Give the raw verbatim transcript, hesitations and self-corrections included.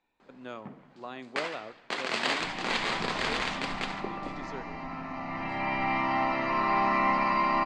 No, lying well out, they will be deserted.